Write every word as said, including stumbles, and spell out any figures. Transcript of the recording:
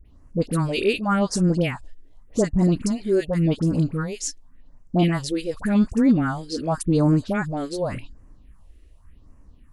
"It's only eight miles from the gap," said Pennington, who had been making inquiries, "and as we have come three miles, it must be only five miles away."